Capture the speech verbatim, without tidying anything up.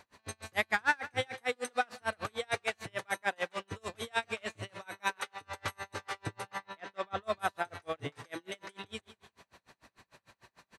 একা খাইয়া খাইরুল বাসার হইয়া গেছে বাঁকা রে বন্ধু হইয়া গেছে বাঁকা এত ভালোবাসার পরে কেমনে দিলি